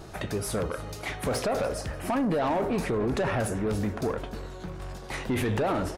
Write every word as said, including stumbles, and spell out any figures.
T P S server. For starters, find out if your router has a U S B port. If it does,